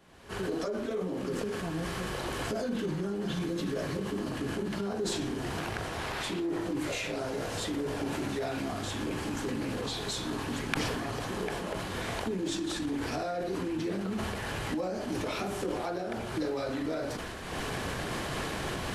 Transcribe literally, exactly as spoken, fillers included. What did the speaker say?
وقدرهم قدر فأنتم لا وسيلة بأهلكم أن تكون هذا سلوك سلوككم في الشارع، سلوككم في الجامعة، سلوككم في المدرسة، سلوككم في المجتمعات الأخرى، كل سلوك هادئ من جانب ويتحفظ على الواجبات